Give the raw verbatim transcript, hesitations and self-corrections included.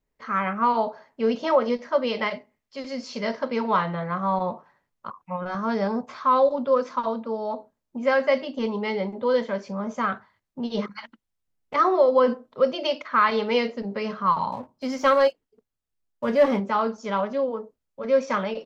他，然后有一天我就特别来，就是起得特别晚了，然后啊，然后人超多超多，你知道在地铁里面人多的时候情况下，你还，然后我我我地铁卡也没有准备好，就是相当于我就很着急了，我就我我就想了一